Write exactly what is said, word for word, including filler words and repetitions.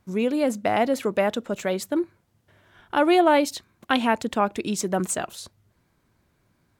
really as bad as Roberto portrays them? I realized I had to talk to Isa themselves.